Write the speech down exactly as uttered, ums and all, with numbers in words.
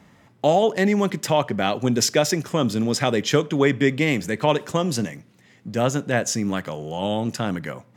All anyone could talk about when discussing Clemson was how they choked away big games. They called it Clemsoning. Doesn't that seem like a long time ago?